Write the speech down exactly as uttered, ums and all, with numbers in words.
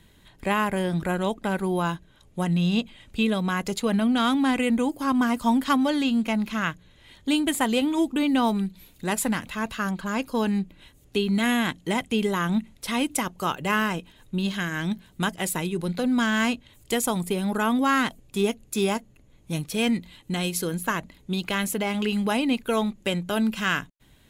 ร่าเริงระรกระรัววันนี้พี่เรามาจะชวนน้องๆมาเรียนรู้ความหมายของคำว่าลิงกันค่ะลิงเป็นสัตว์เลี้ยงลูกด้วยนมลักษณะท่าทางคล้ายคนตีนหน้าและตีนหลังใช้จับเกาะได้มีหางมักอาศัยอยู่บนต้นไม้จะส่งเสียงร้องว่าเจี๊ยกเจี๊ยกอย่างเช่นในสวนสัตว์มีการแสดงลิงไว้ในกรงเป็นต้นค่ะ